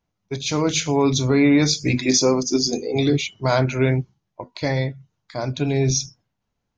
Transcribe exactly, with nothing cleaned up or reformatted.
The church holds various weekly services in English, Mandarin, Hokkien, Cantonese.